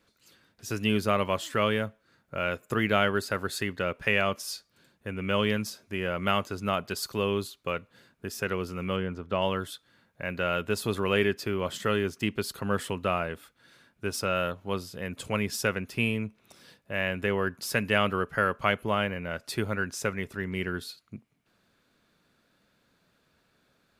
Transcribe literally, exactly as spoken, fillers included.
This is news out of Australia. Uh, three divers have received uh, payouts in the millions. The uh, amount is not disclosed, but they said it was in the millions of dollars. And uh, this was related to Australia's deepest commercial dive. This uh, was in twenty seventeen, and they were sent down to repair a pipeline in uh, two hundred seventy-three meters